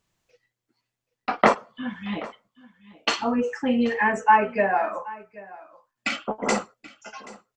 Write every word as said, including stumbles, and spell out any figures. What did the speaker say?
All right. All right. Always cleaning as I go. As I go.